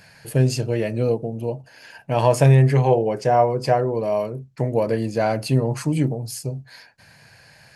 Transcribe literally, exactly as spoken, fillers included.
分析和研究的工作。然后三年之后，我加加入了中国的一家金融数据公司。